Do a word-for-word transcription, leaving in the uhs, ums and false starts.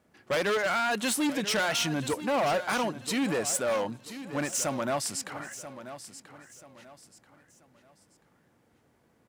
Right? Or uh, just leave the trash in the door. No, I, I don't do this, though, when it's someone else's car.